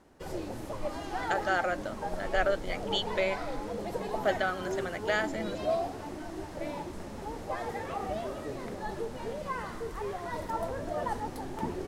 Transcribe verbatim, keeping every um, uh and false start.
A cada rato, a cada rato tenían gripe, faltaban una semana de clases. No sé.